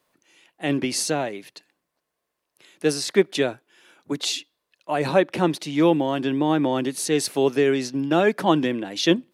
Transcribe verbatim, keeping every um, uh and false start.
and be saved. There's a scripture which I hope comes to your mind and my mind. It says, "For there is no condemnation